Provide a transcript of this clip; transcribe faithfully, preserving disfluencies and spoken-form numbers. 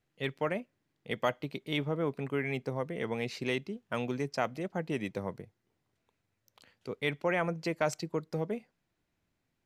এরপরে এই পার্টটিকে এইভাবে ওপেন করে নিতে হবে এবং এই সেলাইটি আঙ্গুল দিয়ে চাপ দিয়ে ফাটিয়ে দিতে হবে। তো এরপরে আমাদের যে কাজটি করতে হবে,